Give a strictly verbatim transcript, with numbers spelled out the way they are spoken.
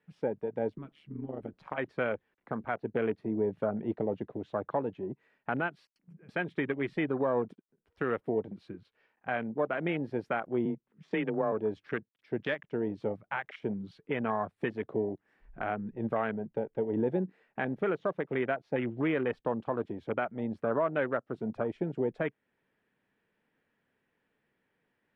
said that there's much more of a tighter compatibility with um, ecological psychology, and that's essentially that we see the world through affordances. And what that means is that we see the world as tra trajectories of actions in our physical um, environment that, that we live in. And philosophically, that's a realist ontology. So that means there are no representations. We're taking